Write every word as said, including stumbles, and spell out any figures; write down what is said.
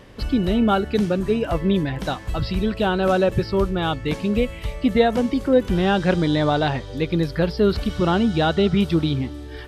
उसकी नई मालकिन बन गई अवनी मेहता। अब सीरियल के आने वाले एपिसोड में आप देखेंगे कि दयावंती को एक नया घर मिलने वाला है, लेकिन इस घर से उसकी पुरानी यादें भी जुड़ी हैं।